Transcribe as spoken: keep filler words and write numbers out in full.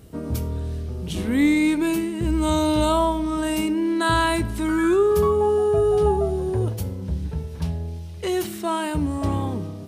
Dreaming the lonely night through. If I am wrong,